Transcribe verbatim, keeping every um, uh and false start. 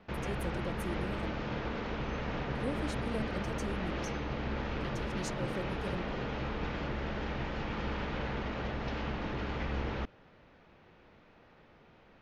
T Z I D C Löwen. Profispieler und Entertainment. Der technisch aufwendigeren